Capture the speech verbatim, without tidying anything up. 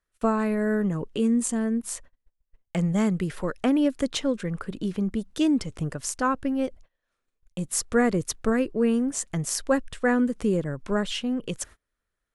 fire, no incense. And then, before any of the children could even begin to think of stopping it, it spread its bright wings and swept round the theater, brushing its